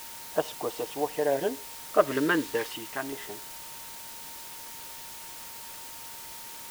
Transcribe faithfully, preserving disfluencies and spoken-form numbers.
aseggas-a s wakraren qabel ma nedder si Kamichen.